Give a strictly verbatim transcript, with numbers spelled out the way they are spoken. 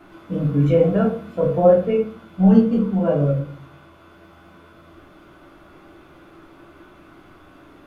incluyendo soporte multijugador.